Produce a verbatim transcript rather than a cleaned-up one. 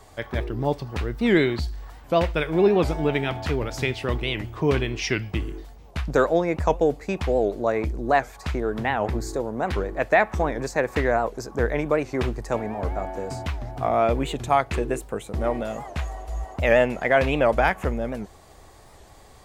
After multiple reviews, felt that it really wasn't living up to what a Saints Row game could and should be. There are only a couple people like left here now who still remember it. At that point, I just had to figure out, is there anybody here who could tell me more about this? Uh, we should talk to this person, they'll know. And I got an email back from them, and